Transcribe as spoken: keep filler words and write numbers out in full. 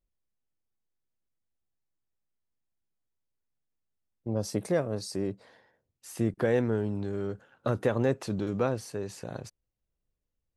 Bah, c'est clair, c'est c'est quand même une Internet de base, c'est ça,